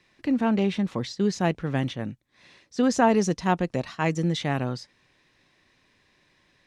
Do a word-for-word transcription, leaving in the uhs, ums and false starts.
American Foundation for Suicide Prevention. Suicide is a topic that hides in the shadows.